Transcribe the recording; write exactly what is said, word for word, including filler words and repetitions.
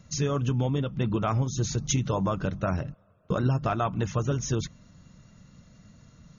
से, और जो मोमिन अपने गुनाहों से सच्ची तौबा करता है तो अल्लाह ताला अपने फजल से उस